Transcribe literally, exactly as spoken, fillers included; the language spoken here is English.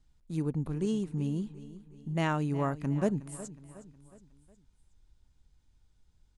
You wouldn't believe me. Now you are convinced.